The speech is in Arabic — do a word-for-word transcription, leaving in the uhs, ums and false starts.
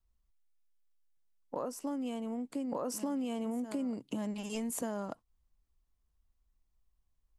واصلا يعني ممكن واصلا يعني يعني ينسى. ممكن يعني ينسى